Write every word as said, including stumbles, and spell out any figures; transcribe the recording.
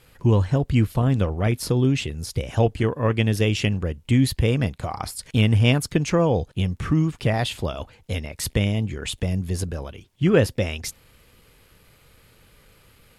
who will help you find the right solutions to help your organization reduce payment costs, enhance control, improve cash flow, and expand your spend visibility. U S Banks